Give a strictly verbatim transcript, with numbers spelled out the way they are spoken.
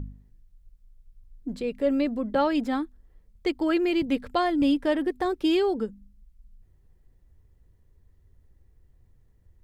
जेकर में बुड्ढा होई जांऽ ते कोई मेरी दिक्ख भाल नेईं करग तां केह् होग?